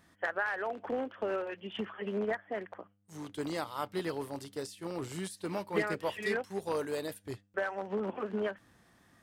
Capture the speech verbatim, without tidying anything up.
ça va à l'encontre euh, du suffrage universel, quoi. Vous teniez à rappeler les revendications, justement, qui ont été portées pour euh, le N F P. Ben, on veut revenir